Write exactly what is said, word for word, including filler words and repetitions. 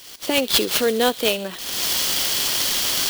Thank you for nothing.